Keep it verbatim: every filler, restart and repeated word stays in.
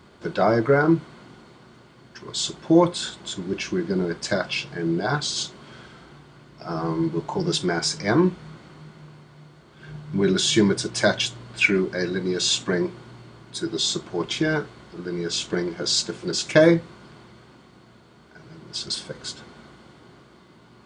the diagram, draw a support to which we're going to attach a mass. Um, we'll call this mass M. We'll assume it's attached through a linear spring to the support here. The linear spring has stiffness K, and then this is fixed.